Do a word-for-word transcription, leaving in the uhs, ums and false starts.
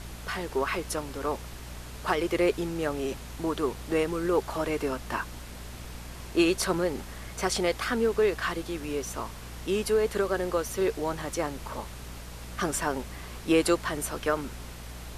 팔고 할 정도로 관리들의 인명이 모두 뇌물로 거래되었다. 이 점은 자신의 탐욕을 가리기 위해서 이조에 들어가는 것을 원하지 않고 항상 예조 판서 겸